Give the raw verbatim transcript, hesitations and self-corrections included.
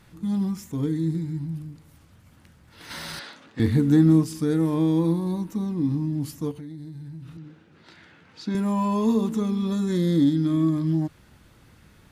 ونستعين اهدنا الصراط المستقيم صراط الذين